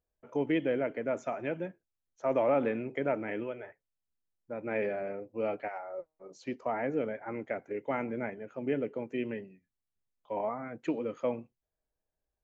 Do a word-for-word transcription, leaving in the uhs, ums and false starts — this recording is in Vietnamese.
Covid đấy là cái đợt sợ nhất đấy. Sau đó là đến cái đợt này luôn này. Đợt này uh, vừa cả suy thoái rồi lại ăn cả thuế quan thế này, nhưng không biết là công ty mình có trụ được không.